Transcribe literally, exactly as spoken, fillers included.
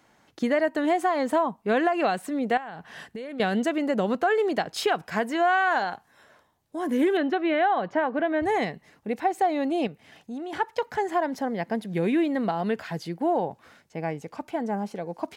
기다렸던 회사에서 연락이 왔습니다. 내일 면접인데 너무 떨립니다. 취업 가져와. 와, 내일 면접이에요. 자, 그러면은 우리 팔사이오님 이미 합격한 사람처럼 약간 좀 여유 있는 마음을 가지고 제가 이제 커피 한잔 하시라고 커피